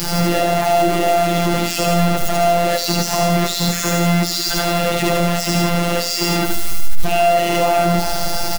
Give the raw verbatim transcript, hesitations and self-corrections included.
Friends,